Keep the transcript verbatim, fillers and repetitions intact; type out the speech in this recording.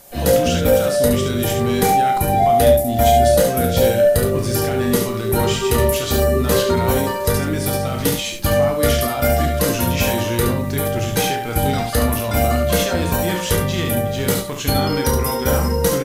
Od dłuższego czasu myśleliśmy, jak upamiętnić stulecie odzyskania niepodległości przez nasz kraj. Chcemy zostawić trwały ślad tych, którzy dzisiaj żyją, tych, którzy dzisiaj pracują w samorządach. Dzisiaj jest pierwszy dzień, gdzie rozpoczynamy program, który